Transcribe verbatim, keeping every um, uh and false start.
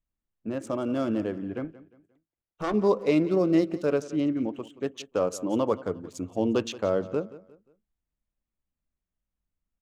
Ne sana ne önerebilirim? Tam bu enduro naked arası yeni bir motosiklet çıktı aslında, ona bakabilirsin. Honda çıkardı.